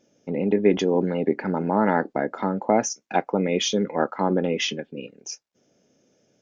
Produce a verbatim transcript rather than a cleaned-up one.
An individual may become a monarch by conquest, acclamation, or a combination of means.